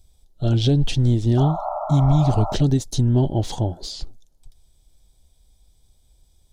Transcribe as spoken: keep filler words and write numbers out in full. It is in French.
Un jeune Tunisien immigre clandestinement en France.